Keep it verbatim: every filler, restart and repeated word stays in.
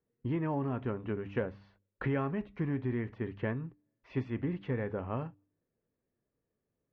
Yine ona döndüreceğiz. Kıyamet günü diriltirken sizi bir kere daha